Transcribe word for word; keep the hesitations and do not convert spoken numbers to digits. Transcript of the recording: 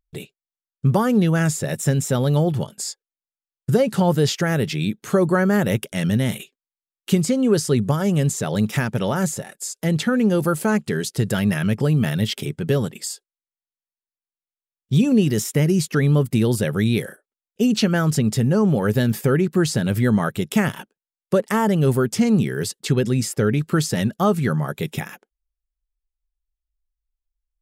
buying new assets and selling old ones. They call this strategy programmatic M and A, continuously buying and selling capital assets and turning over factors to dynamically manage capabilities. You need a steady stream of deals every year, each amounting to no more than thirty percent of your market cap, but adding over ten years to at least thirty percent of your market cap.